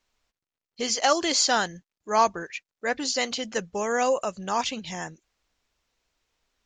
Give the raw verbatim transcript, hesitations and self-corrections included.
His eldest son, Robert, represented the borough of Nottingham.